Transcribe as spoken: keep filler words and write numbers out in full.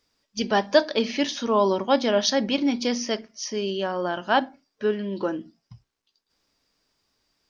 Дебаттык эфир суроолорго жараша бир нече секцияларга бөлүнгөн.